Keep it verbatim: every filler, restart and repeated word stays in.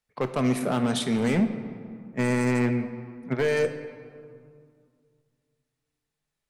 כל פעם נפעם מהשינויים. ו...